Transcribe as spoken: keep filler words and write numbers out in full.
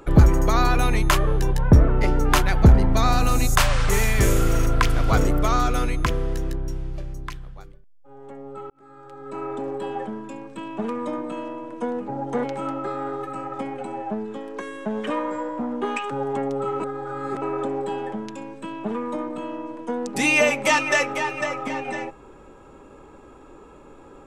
Watch me ball on it. Now watch me ball on it. Yeah. Now watch me ball on it. D A got that, got that, got that.